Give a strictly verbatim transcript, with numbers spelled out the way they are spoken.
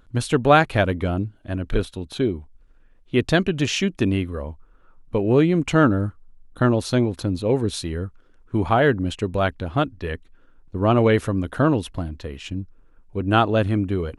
Mister Black had a gun and a pistol too. He attempted to shoot the Negro, but William Turner, Colonel Singleton's overseer, who hired Mister Black to hunt Dick, the runaway from the colonel's plantation, would not let him do it.